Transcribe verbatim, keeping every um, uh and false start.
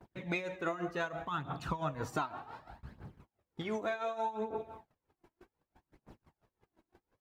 બે ત્રણ ચાર પાંચ છ અને સાત. You have